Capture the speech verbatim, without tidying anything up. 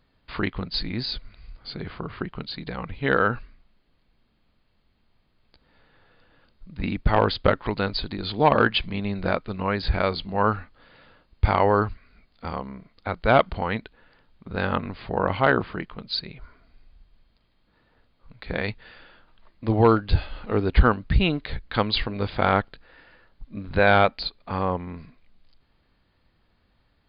frequencies, say for a frequency down here, the power spectral density is large, meaning that the noise has more power um, at that point than for a higher frequency. Okay, the word or the term pink comes from the fact that um,